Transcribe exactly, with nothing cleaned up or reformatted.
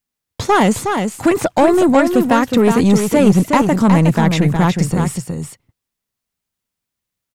Plus, Plus Quince only Quince works only with factories that use safe and ethical manufacturing, manufacturing practices. practices.